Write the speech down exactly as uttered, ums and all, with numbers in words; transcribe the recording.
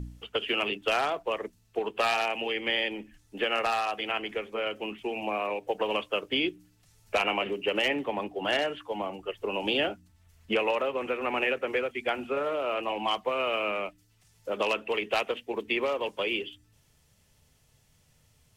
estacionalitzar, per portar moviment, generar dinàmiques de consum al poble de l'Estartit, tant en allotjament com en comerç, com en gastronomia, i alhora doncs, és una manera també de ficar-nos en el mapa de l'actualitat esportiva del país.